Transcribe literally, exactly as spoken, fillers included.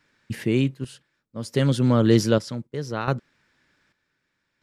feitos. Nós temos uma legislação pesada